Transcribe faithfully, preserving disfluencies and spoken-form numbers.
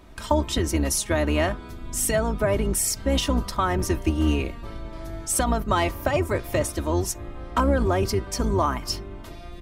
cultures in Australia celebrating special times of the year. Some of my favourite festivals are related to light.